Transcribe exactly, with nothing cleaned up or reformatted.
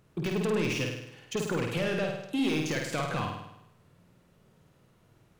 Give a donation. Just go to Canada E H X dot com.